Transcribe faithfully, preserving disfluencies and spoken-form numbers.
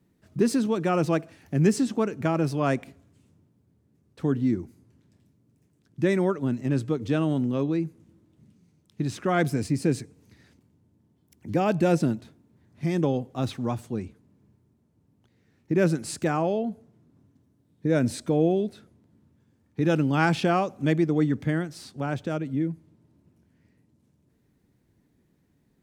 This is what God is like, and this is what God is like toward you. Dane Ortlund, in his book, Gentle and Lowly, he describes this. He says, God doesn't handle us roughly. He doesn't scowl. He doesn't scold. He doesn't lash out, maybe the way your parents lashed out at you.